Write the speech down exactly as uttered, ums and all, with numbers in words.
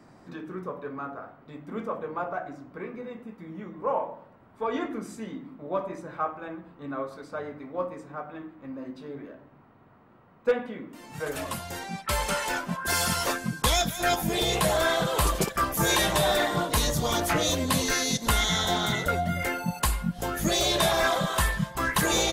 The truth of the matter. The truth of the matter is bringing it to you raw, for you to see what is happening in our society, what is happening in Nigeria. Thank you very much. Freedom, freedom is what we need now. Freedom, freedom.